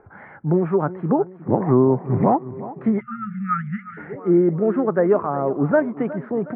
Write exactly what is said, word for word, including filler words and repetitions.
Bonjour à Thibaut. Bonjour. Bonjour. Qui eux vont arriver. Et bonjour d'ailleurs à, aux invités qui sont